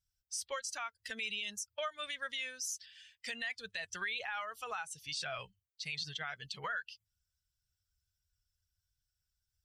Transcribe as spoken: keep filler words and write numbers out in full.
sports talk, comedians, or movie reviews. Connect with that three-hour philosophy show. Change the drive into work.